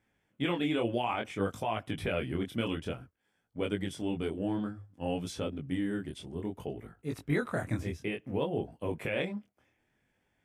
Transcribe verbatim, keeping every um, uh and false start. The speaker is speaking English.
You don't need a watch or a clock to tell you it's Miller time. Weather gets a little bit warmer. All of a sudden, the beer gets a little colder. It's beer cracking season. It, it, whoa, okay.